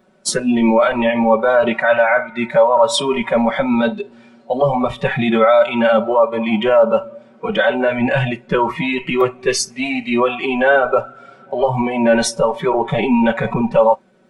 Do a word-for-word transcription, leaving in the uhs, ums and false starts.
سلم وأنعم وبارك على عبدك ورسولك محمد. اللهم افتح لدعائنا أبواب الإجابة واجعلنا من أهل التوفيق والتسديد والإنابة. اللهم إنا نستغفرك إنك كنت غفورا